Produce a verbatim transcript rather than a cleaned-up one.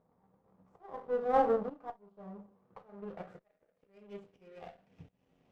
Some occasional wind conditions can be expected during this period.